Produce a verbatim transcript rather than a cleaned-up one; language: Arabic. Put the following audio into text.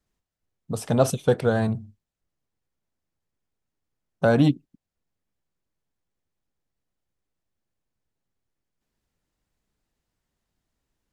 بس كان نفس الفكرة يعني. تقريبا.